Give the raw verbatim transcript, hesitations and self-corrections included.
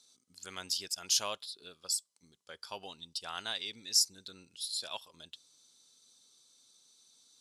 wenn man sich jetzt anschaut, äh, was mit bei Cowboy und Indianer eben ist, ne, dann ist es ja auch im Endeffekt